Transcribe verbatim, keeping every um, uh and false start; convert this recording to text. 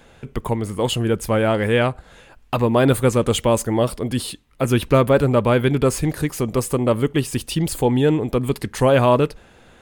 mitbekommen, ist jetzt auch schon wieder zwei Jahre her. Aber meine Fresse hat das Spaß gemacht und ich, also ich bleibe weiterhin dabei, wenn du das hinkriegst und dass dann da wirklich sich Teams formieren und dann wird getryhardet,